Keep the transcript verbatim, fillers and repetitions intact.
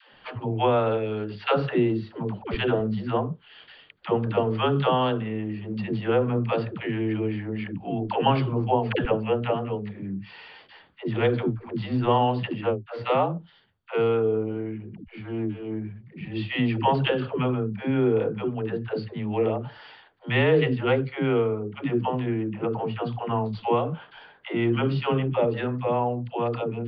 Je me vois, heu, ça c'est c'est mon projet dans dix ans. Donc dans vingt ans et je ne te dirais même pas ce que je je je je ou comment je me vois en fait dans vingt ans donc heu, je dirais que pour dix ans, c'est déjà ça. Heu, je je suis je pense être même un peu, un peu modeste à ce niveau-là. Mais je dirais que, heu, tout dépend de de la confiance qu'on a en soi et même si on n'y parvient pas, on pourra quand même